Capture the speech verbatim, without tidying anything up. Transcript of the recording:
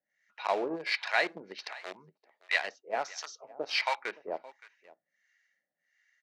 Paul streiten sich darum, wer als erstes auf das Schaukelpferd.